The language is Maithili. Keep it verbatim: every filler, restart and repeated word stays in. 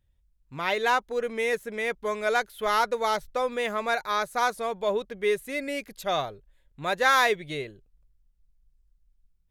मायलापुर मेसमे पोंगलक स्वाद वास्तवमे हमर आशासँ बहुत बेसी नीक छल। मजा आबि गेल।